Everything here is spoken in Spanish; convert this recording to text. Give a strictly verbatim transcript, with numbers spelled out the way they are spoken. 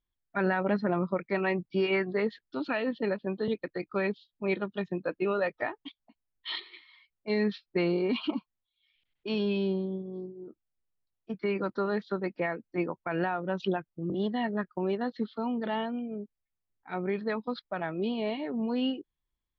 palabras a lo mejor que no entiendes. Tú sabes, el acento yucateco es muy representativo de acá. Este, y, y te digo todo esto de que, ah, te digo, palabras, la comida, la comida sí fue un gran abrir de ojos para mí, ¿eh? Muy,